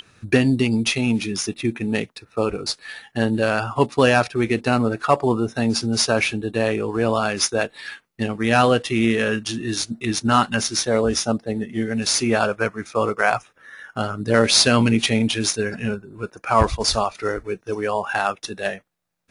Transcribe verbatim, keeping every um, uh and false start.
bending changes that you can make to photos. And uh, hopefully after we get done with a couple of the things in the session today, you'll realize that you know, reality is, is, is not necessarily something that you're going to see out of every photograph. Um, there are so many changes that are, you know, with the powerful software with, that we all have today.